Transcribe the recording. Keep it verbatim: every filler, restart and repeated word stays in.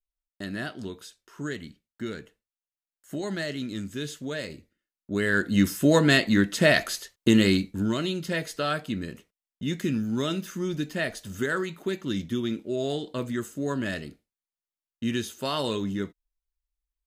And that looks pretty good. Formatting in this way, where you format your text in a running text document, you can run through the text very quickly doing all of your formatting. You just follow your